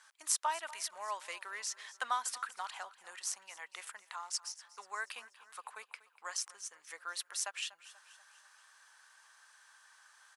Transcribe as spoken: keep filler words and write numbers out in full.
In spite of these moral vagaries, the master could not help noticing in her different tasks the working of a quick, restless, and vigorous perception.